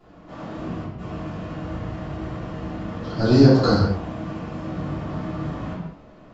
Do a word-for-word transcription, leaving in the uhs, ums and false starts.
репка